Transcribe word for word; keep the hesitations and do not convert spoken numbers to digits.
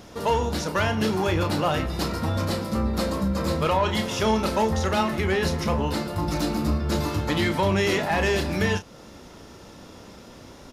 Folks, a brand new way of life. But all you've shown the folks around here is trouble, and you've only added misery.